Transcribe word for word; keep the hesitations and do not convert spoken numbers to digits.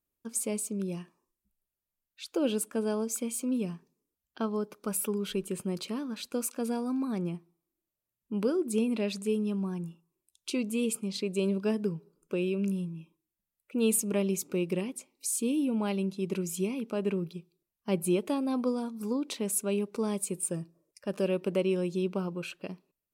вся семья. Что же сказала вся семья? А вот послушайте сначала, что сказала Маня. Был день рождения Мани. Чудеснейший день в году, по ее мнению. К ней собрались поиграть все ее маленькие друзья и подруги. Одета она была в лучшее свое платьице, которое подарила ей бабушка.